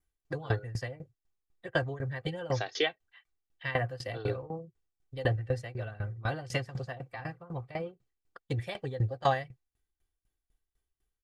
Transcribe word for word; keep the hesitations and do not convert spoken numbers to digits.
Đúng rồi, Ừ, tôi sẽ rất là vui trong hai tiếng đó luôn. xả stress. Hai là tôi sẽ Ừ, kiểu gia đình thì tôi sẽ gọi là mỗi lần xem xong tôi sẽ cả có một cái nhìn khác về gia đình của tôi ấy.